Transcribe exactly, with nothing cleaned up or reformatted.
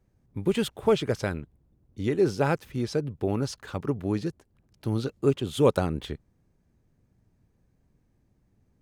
بہٕ چھس خۄش گژھان ییٚلہ زٕ ہتھ فی صد بونس خبر بوزتھ تہنٛزٕ أچھ زوتان چھ۔